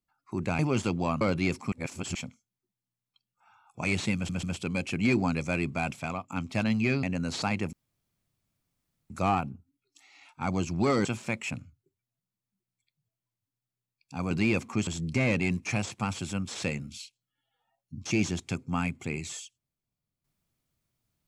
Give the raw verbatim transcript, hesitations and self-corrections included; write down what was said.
who died was the one worthy of crucifixion. Why, you see, Mister Mitchell, you weren't a very bad fellow, I'm telling you, and in the sight of God, I was worse of fiction. I was the of Christ dead in trespasses and sins. Jesus took my place.